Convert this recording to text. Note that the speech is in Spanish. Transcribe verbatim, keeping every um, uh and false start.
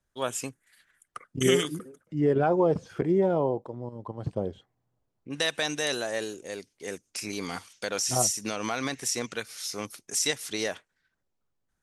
o así. ¿Y el, y el agua es fría o cómo, cómo está eso? Depende del el, el, el clima, pero si, Ah, si normalmente siempre son, sí es fría.